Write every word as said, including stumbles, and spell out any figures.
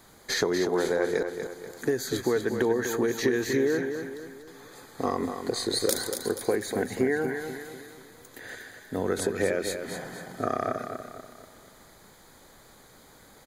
Show you where that is. This is where the door switch is here. Um, this is the replacement here. Notice it has uh,